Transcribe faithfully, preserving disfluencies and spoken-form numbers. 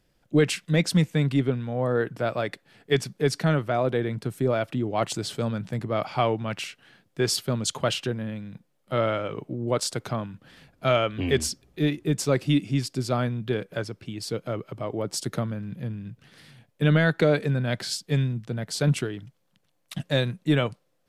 Which makes me think even more that like it's it's kind of validating to feel after you watch this film and think about how much this film is questioning uh, what's to come. Um, mm. It's it, it's like he he's designed it as a piece uh, about what's to come in, in in America in the next in the next century, and you know